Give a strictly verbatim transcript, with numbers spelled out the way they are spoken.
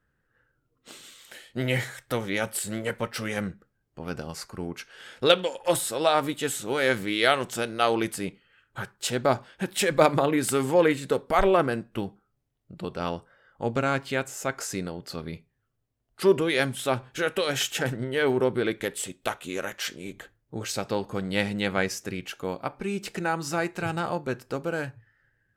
Nech to viac nepočujem, povedal Scrooge, lebo oslávite svoje Vianoce na ulici. A teba, teba mali zvoliť do parlamentu, dodal, obrátiac sa k synovcovi. Čudujem sa, že to ešte neurobili, keď si taký rečník. Už sa toľko nehnevaj, strýčko, a príď k nám zajtra na obed, dobre?